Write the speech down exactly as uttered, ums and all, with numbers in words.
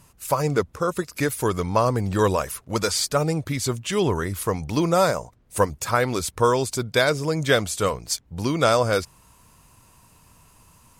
Find the perfect gift for the mom in your life with a stunning piece of jewelry from Blue Nile. From timeless pearls to dazzling gemstones, Blue Nile has